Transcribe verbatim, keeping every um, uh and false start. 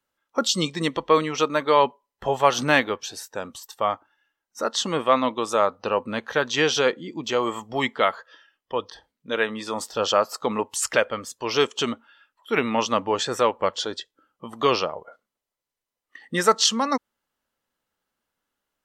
Choć nigdy nie popełnił żadnego poważnego przestępstwa, zatrzymywano go za drobne kradzieże i udziały w bójkach pod remizą strażacką lub sklepem spożywczym, w którym można było się zaopatrzyć w gorzałe. Nie zatrzymano